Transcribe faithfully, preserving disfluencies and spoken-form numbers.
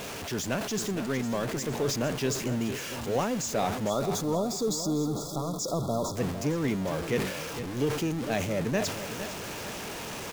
Not just in the grain markets, of course, not just in the livestock markets, we're also seeing thoughts about the dairy market looking ahead. And that's